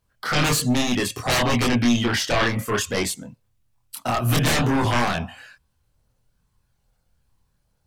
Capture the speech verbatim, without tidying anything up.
Curtis Mead is probably going to be your starting first baseman. Uh, Vidal Brujan.